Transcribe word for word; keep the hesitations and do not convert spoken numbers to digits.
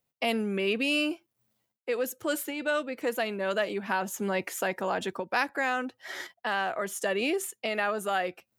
And maybe it was placebo because I know that you have some like psychological background uh, or studies. And I was like,